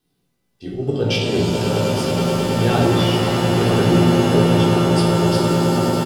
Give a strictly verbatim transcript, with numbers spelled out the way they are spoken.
Die oberen Stellen. Ja, ich